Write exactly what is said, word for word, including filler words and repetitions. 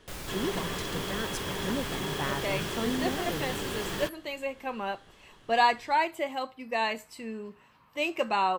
We wanted to dance with him again badly. Okay, so there's different offenses, there's different things that come up, but I tried to help you guys to think about